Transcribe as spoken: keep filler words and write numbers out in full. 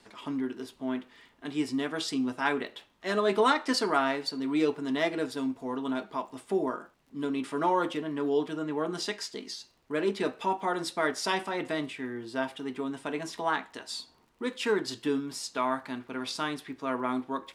like a hundred at this point, and he is never seen without it. Anyway, Galactus arrives, and they reopen the negative zone portal, and out pop the Four. No need for an origin, and no older than they were in the sixties. Ready to have pop art-inspired sci-fi adventures after they join the fight against Galactus. Richards, Doom, Stark, and whatever science people are around work